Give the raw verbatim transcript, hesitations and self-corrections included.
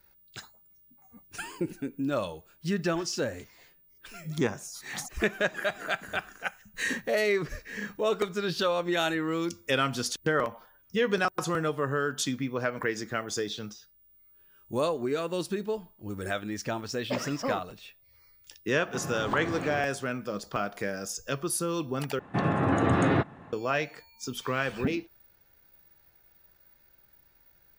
No, you don't say. Yes. Hey, welcome to the show. I'm Yanni Ruth. And I'm just Cheryl. You ever been out touring overheard two people having crazy conversations? Well, we are those people. We've been having these conversations since college. Yep, it's the Regular Guys Random Thoughts Podcast, episode one thirty. Like, subscribe, rate.